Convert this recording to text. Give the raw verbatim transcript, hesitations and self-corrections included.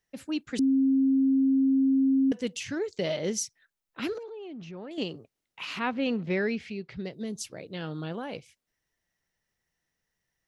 if we pres- but the truth is, I'm really enjoying having very few commitments right now in my life.